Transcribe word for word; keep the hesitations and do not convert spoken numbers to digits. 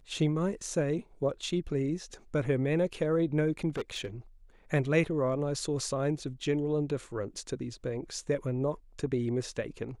She might say what she pleased, but her manner carried no conviction, and later on I saw signs of general indifference to these Binks that were not to be mistaken.